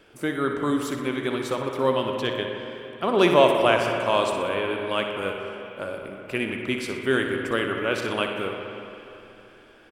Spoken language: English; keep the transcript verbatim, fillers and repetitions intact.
Figure improved significantly, so I'm going to throw him on the ticket. I'm going to leave off Classic Causeway. I didn't like the, uh, Kenny McPeak's a very good trader, but I just didn't like the